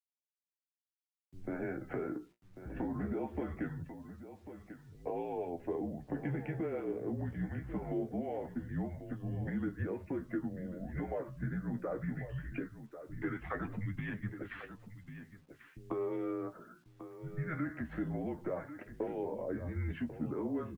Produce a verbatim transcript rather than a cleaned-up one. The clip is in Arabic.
فاهم ف فاوريدي اصلا كان اه ف- فكده كده اول يومين في الموضوع في اليوم في الليله دي اصلا كانوا يوم على السرير وتعبير رجلي كان- كانت حاجه كوميديه جدا. ف خلينا نركز في الموضوع بتاعك. اه عايزين نشوف في الاول